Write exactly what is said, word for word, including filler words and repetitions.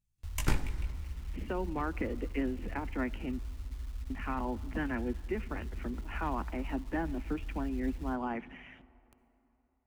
so marked is after I came, how then I was different from how I had been the first twenty years of my life.